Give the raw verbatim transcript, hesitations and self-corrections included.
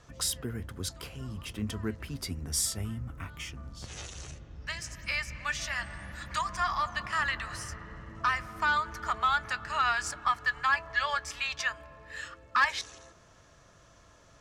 Spirit was caged into repeating the same actions. This is Moshen, daughter of the Kalidus. I found Commander Kurz of the Night Lord's Legion. I